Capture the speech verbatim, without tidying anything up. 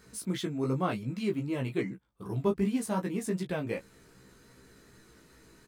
Space mission மூலமா இந்திய விஞ்ஞானிகள் ரொம்ப பெரிய சாதனைய செஞ்சுட்டாங்க.